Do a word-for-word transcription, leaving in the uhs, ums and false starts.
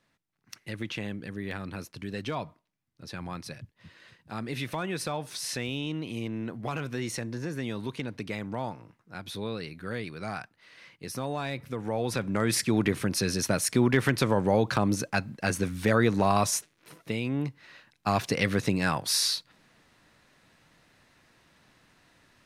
every champ, every hound has to do their job. That's our mindset. Um, if you find yourself seen in one of these sentences, then you're looking at the game wrong. Absolutely agree with that. It's not like the roles have no skill differences. It's that skill difference of a role comes at, as the very last thing after everything else.